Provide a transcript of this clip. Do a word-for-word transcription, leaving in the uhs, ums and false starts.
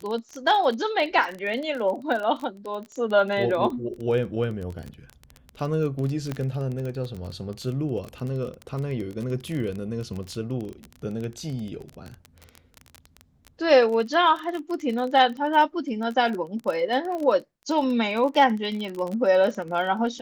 多次，但我真没感觉你轮回了很多次的那种。我我我也我也没有感觉，他那个估计是跟他的那个叫什么什么之路啊，他那个他那个有一个那个巨人的那个什么之路的那个记忆有关。对，我知道他就不停的在他他不停的在轮回，但是我就没有感觉你轮回了什么，然后